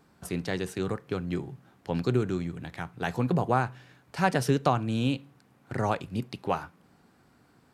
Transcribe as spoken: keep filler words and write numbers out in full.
ตัดสินใจจะซื้อรถยนต์อยู่ผมก็ดูดูอยู่นะครับหลายคนก็บอกว่าถ้าจะซื้อตอนนี้รออีกนิดดีกว่า